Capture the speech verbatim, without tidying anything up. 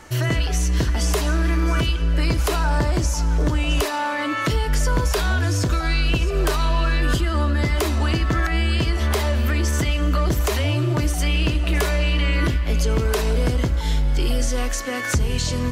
Face, I shouldn't wait because we aren't pixels on a screen. No, we're human, we breathe. Every single thing we see curated. It's overrated, these expectations.